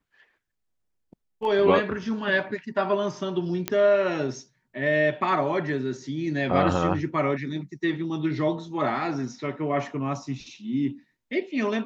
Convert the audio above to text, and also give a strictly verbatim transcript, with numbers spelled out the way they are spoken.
Pô, eu lembro de uma época que tava lançando muitas é, paródias, assim, né? Vários filmes Aham. de paródia. Eu lembro que teve uma dos Jogos Vorazes, só que eu acho que eu não assisti. Enfim, eu lembro